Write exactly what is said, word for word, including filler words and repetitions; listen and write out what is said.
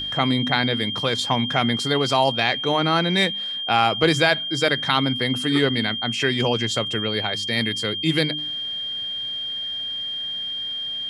coming kind of in Cliff's homecoming. So there was all that going on in it. Uh, but is that is that a common thing for you? I mean, I'm, I'm sure you hold yourself to really high standards. So even